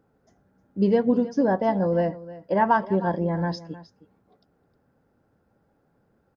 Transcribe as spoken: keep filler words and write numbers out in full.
Bidegurutze batean gaude, erabakigarria naski.